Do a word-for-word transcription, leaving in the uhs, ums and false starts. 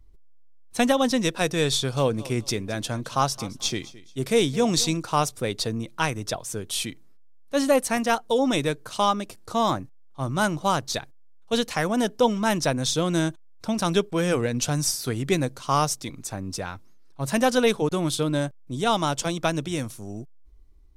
参加万圣节派对的时候，你可以简单穿 costume 去，也可以用心 cosplay 成你爱的角色去。但是在参加欧美的 Comic Con、啊、漫画展，或是台湾的动漫展的时候呢，通常就不会有人穿随便的 costume 参加。哦，参加这类活动的时候呢，你要么穿一般的便服，